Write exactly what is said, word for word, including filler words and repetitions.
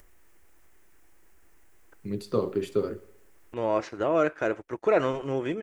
Muito top a história. Nossa, da hora, cara. Vou procurar, não, não ouvi